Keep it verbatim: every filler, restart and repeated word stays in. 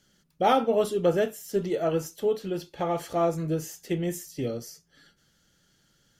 Barbarus übersetzte die Aristoteles-Paraphrasen des Themistios.